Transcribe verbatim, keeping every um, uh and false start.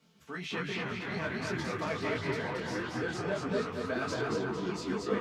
Free shipping and three hundred sixty-five days. There's never been a faster or easier way